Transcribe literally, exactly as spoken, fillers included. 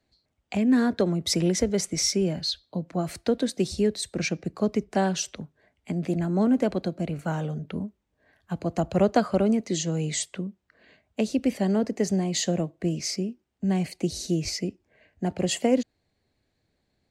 Ένα άτομο υψηλής ευαισθησίας, όπου αυτό το στοιχείο της προσωπικότητάς του ενδυναμώνεται από το περιβάλλον του, από τα πρώτα χρόνια της ζωής του, έχει πιθανότητες να ισορροπήσει, να ευτυχήσει, να προσφέρει